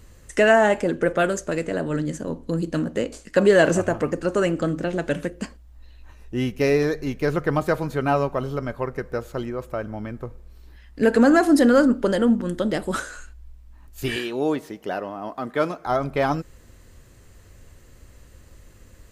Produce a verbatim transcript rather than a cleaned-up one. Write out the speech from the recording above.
Cada que preparo espagueti a la boloñesa o con jitomate, cambio la receta Ajá. porque trato de encontrar la perfecta. ¿Y qué, ¿Y qué es lo que más te ha funcionado? ¿Cuál es la mejor que te ha salido hasta el momento? Lo que más me ha funcionado es poner un montón de ajo. Sí, uy, sí, claro. Aunque, aunque